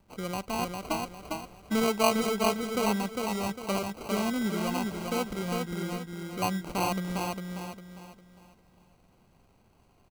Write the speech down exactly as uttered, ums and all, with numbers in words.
che la tazza me lo godo, lo godo solamente la mia colazione, mi rilascio prima di lanciarmi.